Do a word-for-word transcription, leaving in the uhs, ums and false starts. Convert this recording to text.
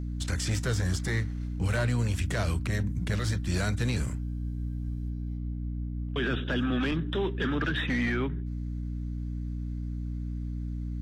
los taxistas en este horario unificado? ¿Qué, qué receptividad han tenido? Pues hasta el momento hemos recibido